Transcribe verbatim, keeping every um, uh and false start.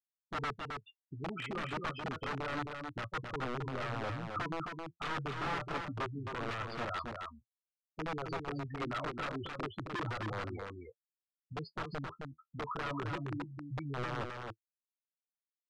zrušila dotačné programy na podporu regionálnej výchovy alebo boja proti dezinformáciám. Peniaze použije na opravu spoločnej harmónie. Bezplatné do chrámu hudby vyňané